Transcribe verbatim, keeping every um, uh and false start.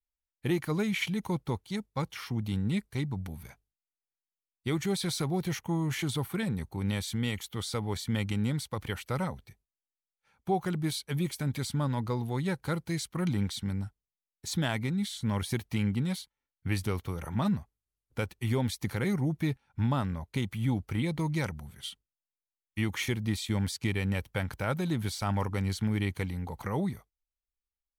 reikalai išliko tokie pat šūdini, kaip buvę. Jaučiuosi savotišku šizofreniku, nes mėgstu savo smegenims paprieštarauti. Pokalbis vykstantis mano galvoje kartais pralinksmina. Smegenys, nors ir tinginės, vis dėlto yra mano, tad joms tikrai rūpi mano kaip jų priedo gerbuvis. Juk širdis joms skiria net penktadalį visam organizmui reikalingo kraujo.